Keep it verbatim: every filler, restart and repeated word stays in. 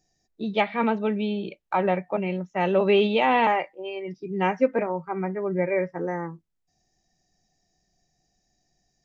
y ya jamás volví a hablar con él. O sea, lo veía en el gimnasio, pero jamás le volví a regresar la,